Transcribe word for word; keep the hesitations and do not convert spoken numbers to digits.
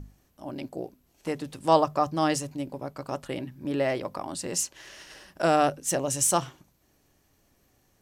on niin kuin tietyt vallakkaat naiset, niin kuin vaikka Katrin Millet, joka on siis ö, sellaisessa